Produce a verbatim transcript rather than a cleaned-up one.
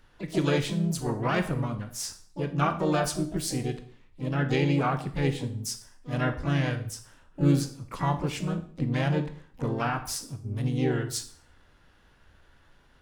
Speculations were rife among us, yet not the less we proceeded in our daily occupations and our plans, whose accomplishment demanded the lapse of many years.